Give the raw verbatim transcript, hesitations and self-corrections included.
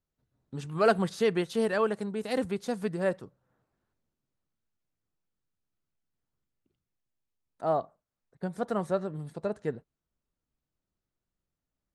مش بقولك مش شيء بيتشهر قوي، لكن بيتعرف، بيتشاف فيديوهاته. اه، كان فتره من فترات من فترات كده.